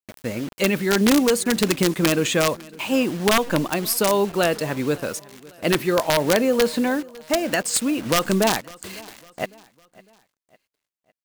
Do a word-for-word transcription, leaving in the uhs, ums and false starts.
thing. And if you're a new listener to the Kim Komando Show, hey, welcome. I'm so glad to have you with us. And if you're already a listener, hey, that's sweet. Welcome back.